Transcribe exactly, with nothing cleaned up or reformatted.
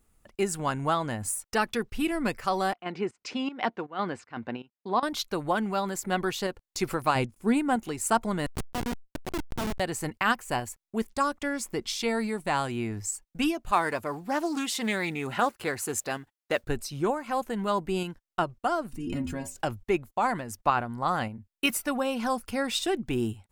is One Wellness. Doctor Peter McCullough and his team at The Wellness Company launched the One Wellness membership to provide free monthly supplements and medicine access with doctors that share your values. Be a part of a revolutionary new healthcare system that puts your health and well-being above the interests of Big Pharma's bottom line. It's the way healthcare should be.